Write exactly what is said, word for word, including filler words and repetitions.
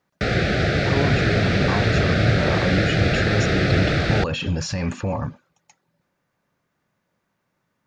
Poetry and Algebra are usually translated into Polish in the same form.